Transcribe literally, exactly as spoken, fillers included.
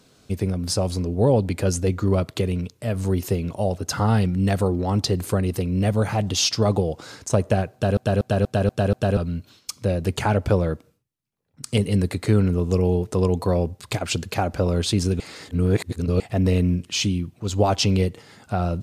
anything of themselves in the world because they grew up getting everything all the time, never wanted for anything, never had to struggle. It's like that, that, that, that, that, that, that, um, the, the caterpillar in, in the cocoon, and the little, the little girl captured the caterpillar, sees the, and then she was watching it, uh,